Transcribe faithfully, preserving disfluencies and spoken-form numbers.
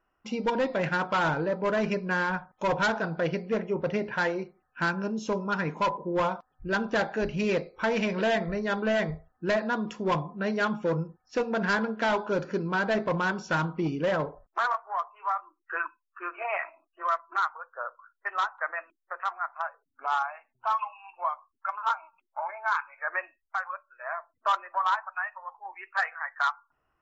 ที่บ่ได้ไปหาป่าและบ่ได้เฮ็ดนาก็พากันไปเฮ็ดเวียกอยู่ประเทศไทยหาเงินส่งมาให้ครอบครัวหลังจากเกิดเหตุภัยแห้งแล้งในยามแล้งและน้ำท่วมในยามฝนซึ่งปัญหาดังกล่าวเกิดขึ้นมาได้ประมาณสามปีแล้วมาว่าพวกที่ว่าคือคือแห้งที่ว่าหน้าเบิดเกิดเป็นรัฐก็แม่นไปทำงานไทยหลายชาวนุ่มพวกกำลังของงานนี่ก็แม่นไปเบิดแล้วตอนนี้บ่หลายปานใดเพราะว่าโควิดไทยหายกลับ